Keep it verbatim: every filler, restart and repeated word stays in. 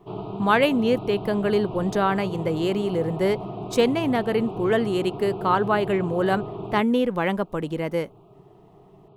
மழை நீர்த்தேக்கங்களில் ஒன்றான இந்த ஏரியிலிருந்து சென்னை நகரின் புழல் ஏரிக்கு கால்வாய்கள் மூலம் தண்ணீர் வழங்கப்படுகிறது.